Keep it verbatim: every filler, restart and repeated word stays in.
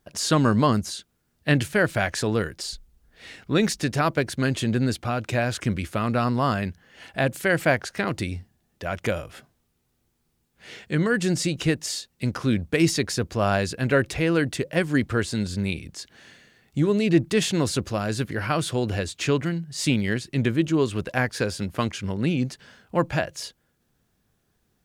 summer months, and Fairfax alerts. Links to topics mentioned in this podcast can be found online at fairfax county dot gov. Emergency kits include basic supplies and are tailored to every person's needs. You will need additional supplies if your household has children, seniors, individuals with access and functional needs, or pets.